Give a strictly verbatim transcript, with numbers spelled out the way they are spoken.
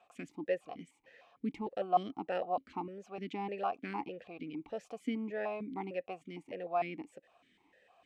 successful business. We talk a lot about what comes with a journey like that, including imposter syndrome, running a business in a way that's